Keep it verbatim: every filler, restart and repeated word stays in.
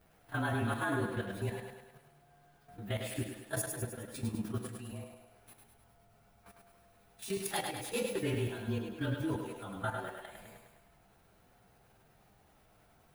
हमारी महान उपलब्धियां वैश्विक स्तर पर चिन्हित हो चुकी हैं। शिक्षा के क्षेत्र में भी हमने उपलब्धियों के खंभा लगाए हैं।